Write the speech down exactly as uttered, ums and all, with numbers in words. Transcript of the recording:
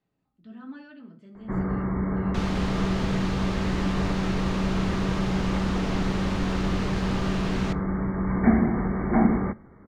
ドラマよりも全然すごいっていう